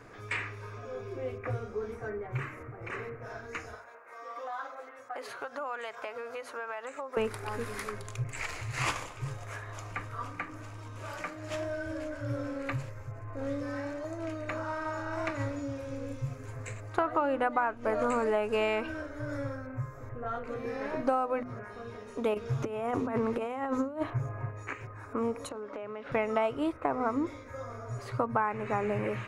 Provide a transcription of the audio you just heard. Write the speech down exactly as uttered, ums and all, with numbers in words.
इसको धो लेते हैं क्योंकि इसमें मैंने वो बेक की। तो कोई ना बाद में धो लेंगे। दो मिनट देखते हैं बन गए। अब हम चलते हैं, मेरी फ्रेंड आएगी तब हम इसको बाहर निकालेंगे।